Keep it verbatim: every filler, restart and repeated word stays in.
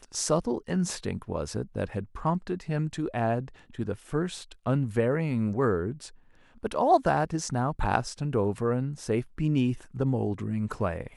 subtle instinct was it that had prompted him to add to the first unvarying words, "But all that is now past and over, and safe beneath the mouldering clay."